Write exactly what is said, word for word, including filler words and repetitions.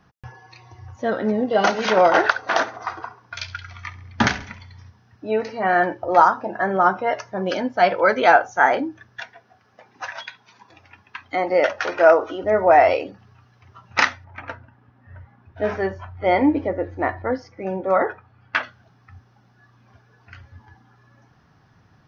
So a new doggy door. You can lock and unlock it from the inside or the outside, and it will go either way. This is thin because it's meant for a screen door.